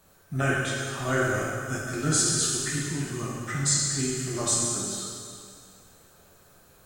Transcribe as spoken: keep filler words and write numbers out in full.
Note, however, that the list is for people who are principally philosophers.